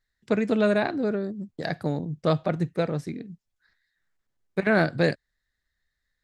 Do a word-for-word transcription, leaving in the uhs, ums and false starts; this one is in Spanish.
perritos ladrando, pero ya es como en todas partes perros, así que. Pero, nada, pero